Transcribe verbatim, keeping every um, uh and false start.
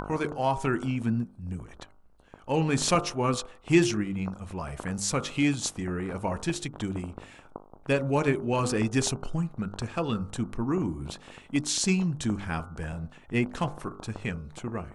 for the author even knew it. Only such was his reading of life and such his theory of artistic duty that what it was a disappointment to Helen to peruse, it seemed to have been a comfort to him to write.